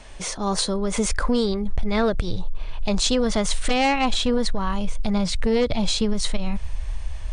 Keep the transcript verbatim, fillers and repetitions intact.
This also was his queen, Penelope, and she was as fair as she was wise, and as good as she was fair.